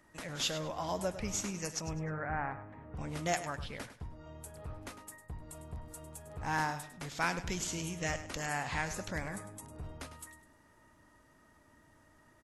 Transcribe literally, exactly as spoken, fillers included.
It'll show all the P Cs that's on your uh, on your network here. Uh, you find a P C that uh, has the printer.